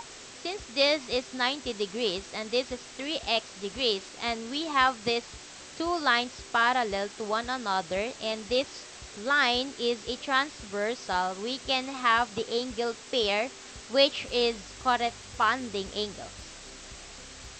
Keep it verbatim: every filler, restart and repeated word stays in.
Since this is ninety degrees and this is three x degrees, and we have these two lines parallel to one another, and this line is a transversal, we can have the angle pair, which is corresponding angles.